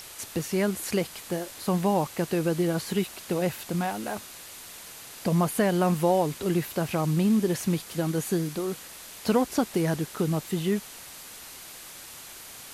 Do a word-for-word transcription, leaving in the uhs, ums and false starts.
speciellt släkte som vakat över deras rykte och eftermäle. De har sällan valt att lyfta fram mindre smickrande sidor, trots att det hade kunnat fördjupa